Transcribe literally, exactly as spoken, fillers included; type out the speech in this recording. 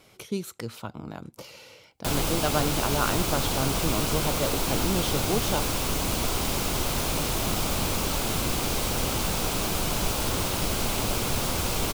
Kriegsgefangene. Damit sind aber nicht alle einverstanden und so hat der ukrainische Botschafter